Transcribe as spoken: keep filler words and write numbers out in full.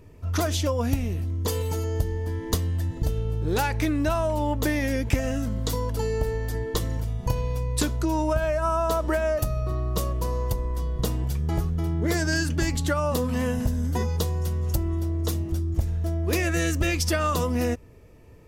Crush your head like an old beer can. Took away our bread with his big strong hand. With his big strong hand.